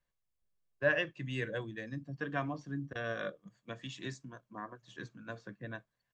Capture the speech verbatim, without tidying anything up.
ده عيب كبير قوي، لان انت هترجع مصر انت ما فيش اسم، ما عملتش اسم لنفسك هنا.